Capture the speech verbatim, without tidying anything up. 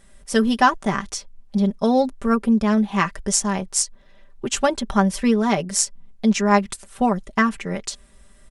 So he got that, and an old broken-down hack besides, which went upon three legs, and dragged the fourth after it.